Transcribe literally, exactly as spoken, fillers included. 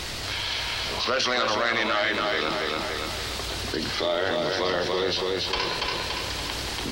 Especially on a rainy night. Big fire in the fireplace.